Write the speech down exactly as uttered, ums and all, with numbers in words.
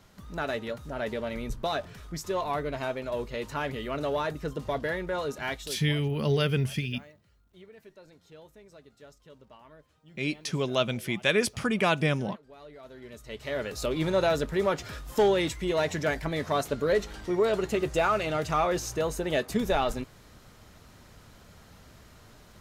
Not ideal, not ideal by any means, but we still are going to have an okay time here. You want to know why? Because the Barbarian Barrel is actually to eleven feet. Even if it doesn't kill things like it just killed the bomber, you eight to eleven feet. That is pretty goddamn long. While your other units take care of it. So even though that was a pretty much full H P Electro Giant coming across the bridge, we were able to take it down, and our tower is still sitting at two thousand.